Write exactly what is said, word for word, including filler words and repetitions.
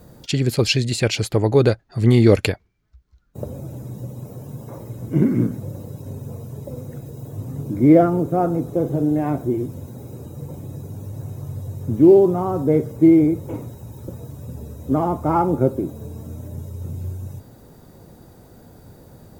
тысяча девятьсот шестьдесят шестого года в Нью-Йорке. Gyāṅsā nitya sannyāsi jo na dekti na kāṅkhati.